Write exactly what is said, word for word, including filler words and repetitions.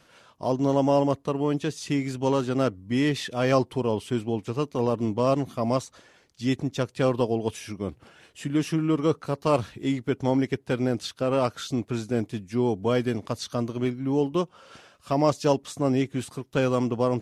Алдын ала маалыматтар боюнча сегиз бала жана беш аял тууралуу сөз болуп жатат. Алардын баарын Хамас жетинчи октябрда колго түшүргөн. Сүйлөшүүлөргө Катар, Египет мамлекеттеринен тышкары АКШнын президенти Джо Байден катышкандыгы белгилүү болду. Хамас жалпысынан эки жүз кырктай адамды барымталап